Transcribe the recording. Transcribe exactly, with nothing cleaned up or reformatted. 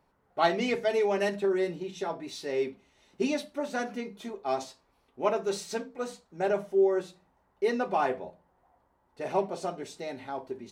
By me, if anyone enter in, he shall be saved. He is presenting to us one of the simplest metaphors in the Bible to help us understand how to be